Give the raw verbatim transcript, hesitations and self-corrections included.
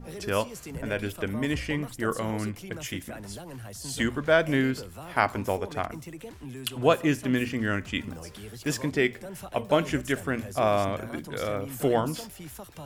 till, and that is diminishing your own achievements. Super bad news, happens all the time. What is diminishing your own achievements? This can take a bunch of different uh, uh, forms.